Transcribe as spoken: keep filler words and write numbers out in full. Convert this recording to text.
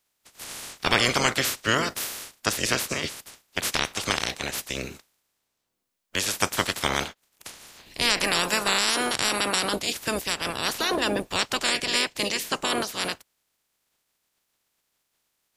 Da war irgendwann mal gespürt, das ist es nicht. Jetzt starte ich mein eigenes Ding. Wie ist es dazu gekommen? Ja, genau. Wir waren, äh, mein Mann und ich, fünf Jahre im Ausland. Wir haben in Portugal gelebt, in Lissabon. Das war eine